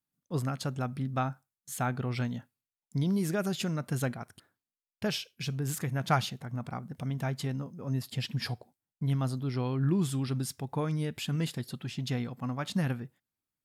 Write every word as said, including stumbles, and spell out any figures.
oznacza dla Bilba zagrożenie. Niemniej zgadza się on na te zagadki. Też, żeby zyskać na czasie tak naprawdę. Pamiętajcie, no, on jest w ciężkim szoku. Nie ma za dużo luzu, żeby spokojnie przemyśleć, co tu się dzieje, opanować nerwy.